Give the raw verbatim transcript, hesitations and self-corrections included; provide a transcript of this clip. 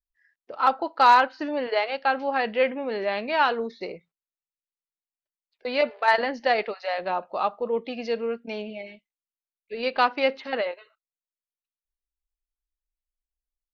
तो आपको कार्ब्स भी मिल जाएंगे, कार्बोहाइड्रेट भी मिल जाएंगे आलू से। तो ये बैलेंस डाइट हो जाएगा, आपको आपको रोटी की जरूरत नहीं है। तो ये काफी अच्छा रहेगा।